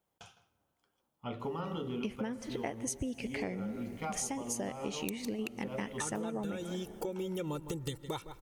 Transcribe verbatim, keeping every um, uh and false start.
If mounted at the speaker cone, the sensor is usually an accelerometer.